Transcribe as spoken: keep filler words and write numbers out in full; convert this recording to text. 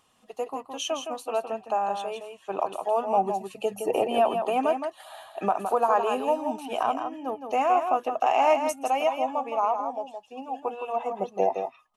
بتاكل وبتشرب وفي نفس الوقت انت شايف الأطفال موجودين في كيدز اريا قدامك مقفول عليهم وفي أمن وبتاع، فتبقى قاعد مستريح وهما بيلعبوا ومبسوطين وكل واحد مرتاح.